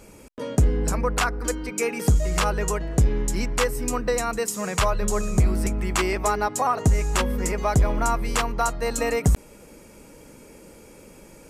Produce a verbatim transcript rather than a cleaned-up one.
ਲੈਂਬੋ truck ਵਿੱਚ ਗੇੜੀ ਸੁੱਟੀ Hollywood ਜੀ ਦੇਸੀ ਮੁੰਡਿਆਂ ਦੇ ਸੁਣੇ ਬਾਲੀਵੁੱਡ ਮਿਊਜ਼ਿਕ ਦੀ ਵੇਵ ਆ ਨਾ ਭਾਲਦੇ ਕੋਫੇ ਵਗਾਉਣਾ ਵੀ ਆਉਂਦਾ ਤੇ ਲਿਰਿਕਸ